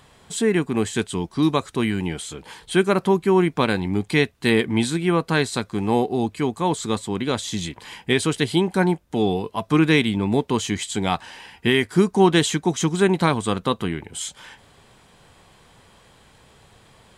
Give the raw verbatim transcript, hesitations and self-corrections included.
勢力の施設を空爆というニュース、それから東京オリパラに向けて水際対策の強化を菅総理が指示、えー、そして貧華日報アップルデイリーの元主筆が、えー、空港で出国直前に逮捕されたというニュース。